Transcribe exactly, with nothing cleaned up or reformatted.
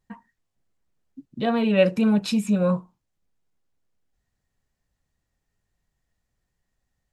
Yo me divertí muchísimo.